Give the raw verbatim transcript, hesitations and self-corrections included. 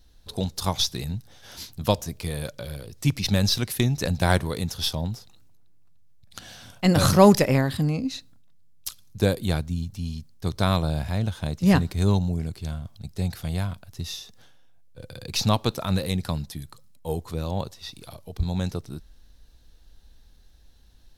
contrast in. Wat ik uh, uh, typisch menselijk vind en daardoor interessant. En een uh, grote ergernis? De, ja, die, die totale heiligheid, die ja. vind ik heel moeilijk. Ja. Ik denk van ja, het is... Uh, ik snap het aan de ene kant natuurlijk ook wel. Het is ja, op het moment dat het